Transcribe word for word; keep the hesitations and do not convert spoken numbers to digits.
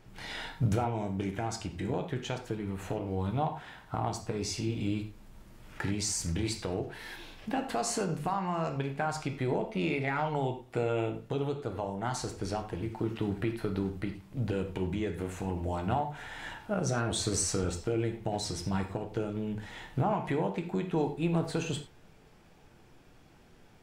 Двама британски пилоти участвали в Формула едно, Алан Спейси и Крис Бристол. Да, това са двама британски пилоти, реално от а, първата вълна състезатели, които опитват да, опит, да пробият във Формула едно, а, заедно с а, Стърлинг Мон, с Майк Отън. Двама пилоти, които имат всъщност